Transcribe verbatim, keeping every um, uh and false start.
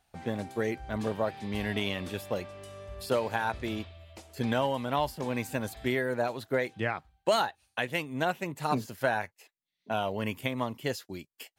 been a great member of our community, and just like so happy to know him. And also when he sent us beer, that was great. Yeah. But I think nothing tops the fact uh, when he came on Kiss Week.